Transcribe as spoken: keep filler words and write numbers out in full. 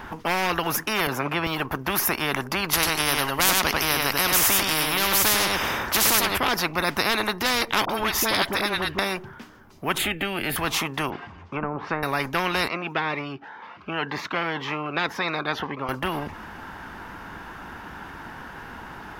all those ears. I'm giving you the producer ear, the D J ear, the rapper ear, the M C ear, you know what I'm saying? Just on your project, but at the end of the day, I always say at the end of the day, what you do is what you do. You know what I'm saying? Like, don't let anybody, you know, discourage you. Not saying that that's what we're going to do.